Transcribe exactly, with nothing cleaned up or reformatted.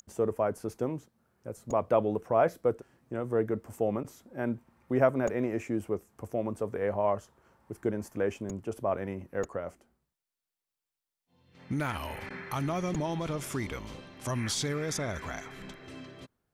certified systems. That's about double the price, but you know, very good performance. And we haven't had any issues with performance of the A H R S with good installation in just about any aircraft. Now, another moment of freedom from Cirrus Aircraft.